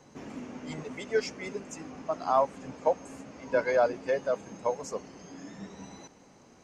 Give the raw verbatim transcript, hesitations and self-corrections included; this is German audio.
In Videospielen zielt man auf den Kopf, in der Realität auf den Torso.